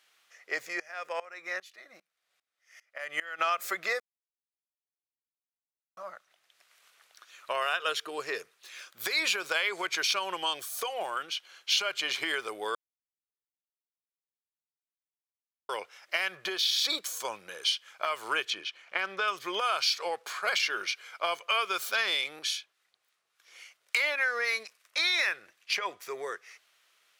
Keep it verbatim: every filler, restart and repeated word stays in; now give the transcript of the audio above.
if you have aught against any, and you're not forgiven. All right. All right, let's go ahead. These are they which are sown among thorns, such as hear the word, and deceitfulness of riches, and the lust or pressures of other things, entering in, choke the word,